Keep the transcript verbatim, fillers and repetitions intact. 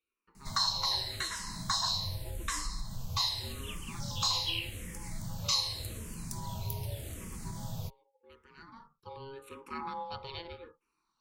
Centrada la palabra